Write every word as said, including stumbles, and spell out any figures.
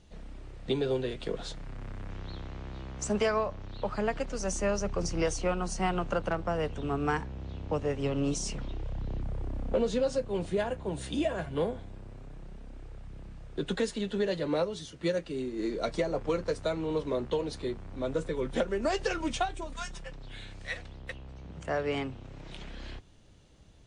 Dime dónde y a qué horas. Santiago, ojalá que tus deseos de conciliación no sean otra trampa de tu mamá o de Dionisio. Bueno, si vas a confiar, confía, ¿no? ¿Tú crees que yo te hubiera llamado si supiera que aquí a la puerta están unos mantones que mandaste golpearme? ¡No entren, muchachos! ¡No entren! ¿Eh? Está bien.